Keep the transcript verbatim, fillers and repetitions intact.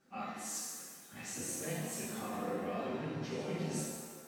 I, I suspect Zakara rather enjoyed his